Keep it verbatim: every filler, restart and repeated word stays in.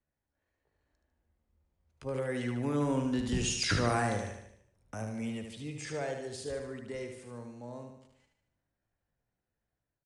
But are you willing to just try it? I mean, if you try this every day for a month,